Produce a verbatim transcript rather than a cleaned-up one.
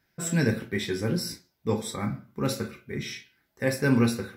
Üstüne de kırk beş yazarız. doksan. Burası da kırk beş. Tersten burası da kırk beş.